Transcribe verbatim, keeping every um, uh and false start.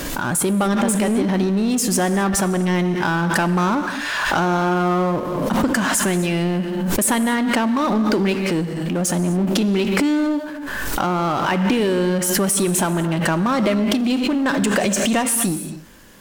Uh, sembang atas katil hari ini Suzana bersama dengan uh, Kama. Uh, apakah sebenarnya pesanan Kama untuk mereka di luar sana? Mungkin mereka uh, ada situasi yang sama dengan Kama dan mungkin dia pun nak juga inspirasi